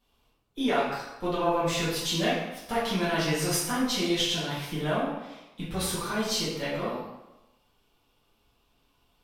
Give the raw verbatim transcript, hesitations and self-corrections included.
I jak? Podobał Wam się odcinek? W takim razie zostańcie jeszcze na chwilę i posłuchajcie tego,